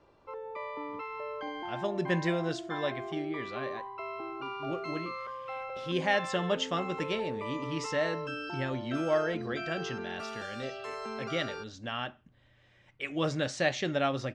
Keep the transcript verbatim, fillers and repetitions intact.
I've only been doing this for like a few years. I, I what, what do you... He had so much fun with the game. He, he said, you know, you are a great dungeon master. And it, again, it was not, it wasn't a session that I was like,